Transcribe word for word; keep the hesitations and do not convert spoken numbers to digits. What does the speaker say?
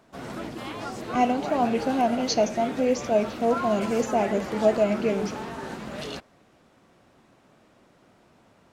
الان تو آمریکا همه نشستن پای سایت‌ها و کانال‌های صرافی‌ها دارن گرو